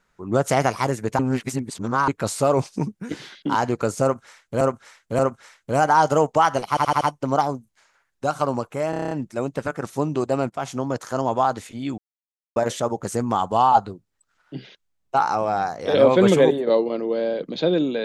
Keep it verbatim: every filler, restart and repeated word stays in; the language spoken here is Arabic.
والواد ساعتها الحارس بتاعه مش جسم بسم الله يكسروا. قعدوا يكسروا، يضرب يضرب. الولاد قعدوا يضربوا في بعض لحد لحد ما راحوا دخلوا مكان، لو انت فاكر الفندق ده ما ينفعش ان هم يتخانقوا مع بعض فيه، وبقى يشربوا كاسين مع بعض و... لا هو يعني هو هو فيلم بشوفه. غريب عموما، ومشاهد